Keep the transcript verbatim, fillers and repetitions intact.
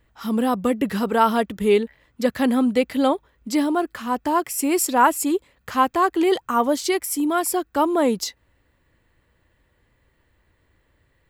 हमरा बड्ड घबराहट भेल जखन हम देखलहुँ जे हमर खाताक शेष राशि खाताक लेल आवश्यक सीमासँ कम अछि।